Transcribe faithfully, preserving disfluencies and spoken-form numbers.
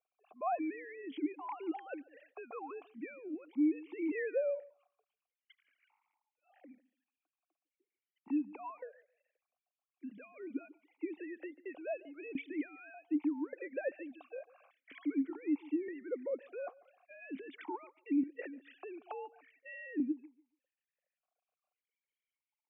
My marriage should be online. So let's go. What's missing here, though? His daughter. His daughter's not. You say you think isn't that even interesting? I, I think you're recognizing just a common grace here, even amongst them, as as corrupt and, and sinful and